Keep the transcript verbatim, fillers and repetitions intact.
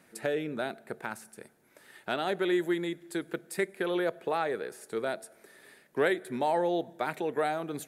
Retain that capacity. And I believe we need to particularly apply this to that great moral battleground and